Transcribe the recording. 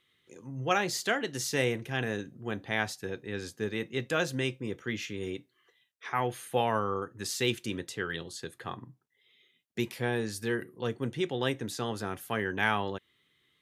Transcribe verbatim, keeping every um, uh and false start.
what I started to say and kind of went past it is that it, it does make me appreciate how far the safety materials have come. Because they're like when people light themselves on fire now, like